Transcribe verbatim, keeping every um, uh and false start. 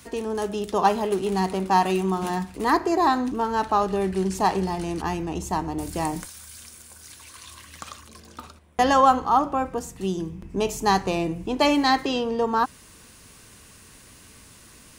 Tinunaw dito ay haluin natin para yung mga natirang mga powder dun sa ilalim ay maisama na dyan. Dalawang all-purpose cream. Mix natin. Hintayin natin lumapit.